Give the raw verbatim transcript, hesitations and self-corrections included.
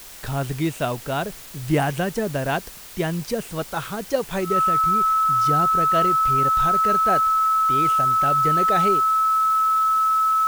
खाजगी सावकार व्याजाच्या दरात त्यांच्या स्वतःच्या फायद्यासाठी ज्या प्रकारे फेरफार करतात ते संतापजनक आहे.